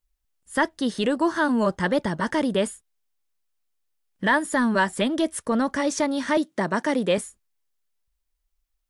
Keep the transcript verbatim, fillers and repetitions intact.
さっき昼ご飯を食べたばかりです。ランさんは先月この会社に入ったばかりです。